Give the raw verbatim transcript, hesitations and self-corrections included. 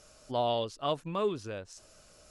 Laws of Moses.